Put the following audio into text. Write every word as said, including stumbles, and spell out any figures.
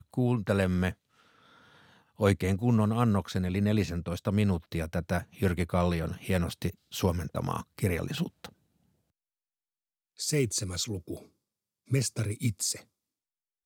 kuuntelemme oikein kunnon annoksen, eli neljätoista minuuttia tätä Jyrki Kallion hienosti suomentamaa kirjallisuutta. Seitsemäs luku. Mestari itse.